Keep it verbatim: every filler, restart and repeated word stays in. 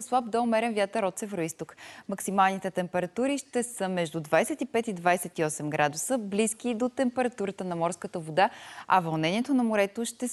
Слаб до умерен вятър от североизток. Максималните температури ще са между двадесет и пет и двадесет и осем градуса, близки до температурата на морската вода, а вълнението на морето ще